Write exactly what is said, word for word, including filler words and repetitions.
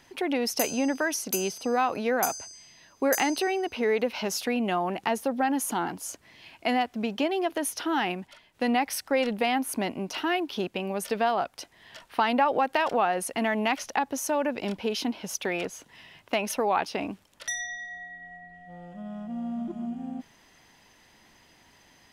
introduced at universities throughout Europe. We're entering the period of history known as the Renaissance, and at the beginning of this time, the next great advancement in timekeeping was developed. Find out what that was in our next episode of Impatient Histories. Thanks for watching.